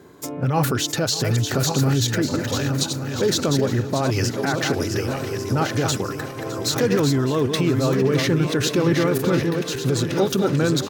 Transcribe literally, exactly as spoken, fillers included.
and offers testing and customized treatment plans based on what your body is actually doing, not guesswork. Schedule your low T evaluation at their Skelly Drive clinic. Visit Ultimate Men's